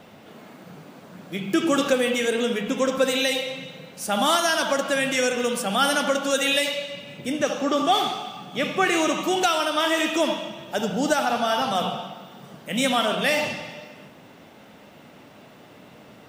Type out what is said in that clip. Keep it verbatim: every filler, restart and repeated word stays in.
விட்டுக் கொடுக்க வேண்டியவர்களும் விட்டுக் கொடுப்பதில்லை, சமாதானப்படுத்த வேண்டியவர்களும் சமாதானப்படுத்துவதில்லை. இந்த குடும்பம் எப்படி ஒரு பூங்காவனமாக இருக்கும்? அது பூதாகரமாக மாறும். கண்ணியமானவர்களே,